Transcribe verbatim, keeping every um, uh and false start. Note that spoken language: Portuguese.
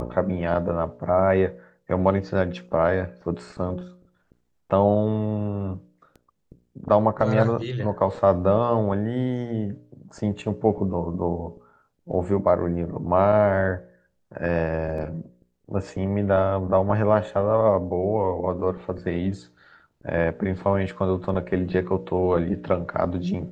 uma caminhada na praia. Eu moro em cidade de praia, sou de Santos. Então, dar uma caminhada Maravilha. no calçadão ali, sentir um pouco do, do- ouvir o barulhinho do mar, é, assim, me dá, dá uma relaxada boa, eu adoro fazer isso. É, principalmente quando eu tô naquele dia que eu tô ali trancado o dia